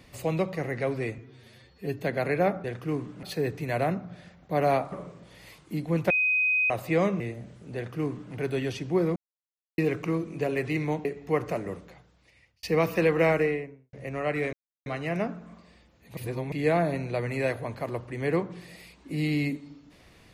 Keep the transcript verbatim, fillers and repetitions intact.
Fondos que recaude esta carrera del club se destinarán para y cuenta con la colaboración del club Reto Yo Si Puedo y del club de atletismo Puertas Lorca. Se va a celebrar en, en horario de mañana, de dos días, en la avenida de Juan Carlos primero y